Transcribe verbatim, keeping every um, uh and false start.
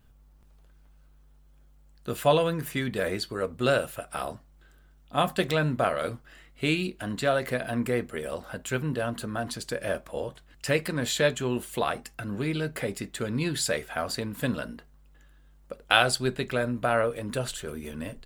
The following few days were a blur for Al. After Glenbarrow, he, Angelica and Gabriel had driven down to Manchester Airport, taken a scheduled flight and relocated to a new safe house in Finland. But as with the Glenbarrow Industrial Unit,